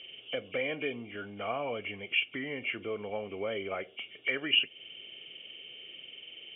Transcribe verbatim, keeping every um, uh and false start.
abandon your knowledge and experience you're building along the way. Like every